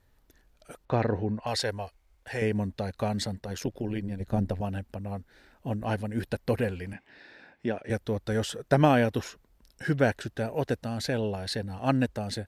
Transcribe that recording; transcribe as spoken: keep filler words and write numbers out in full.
karhun asema heimon tai kansan tai sukulinjani kantavanhempana on, on aivan yhtä todellinen. Ja, ja tuota, jos tämä ajatus hyväksytään, otetaan sellaisena, annetaan se